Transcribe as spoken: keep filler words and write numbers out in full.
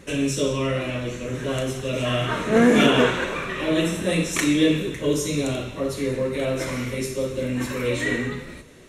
spending so hard, I have like butterflies, but uh, uh, I'd like to thank Steven for posting uh, parts of your workouts on Facebook. They're an inspiration.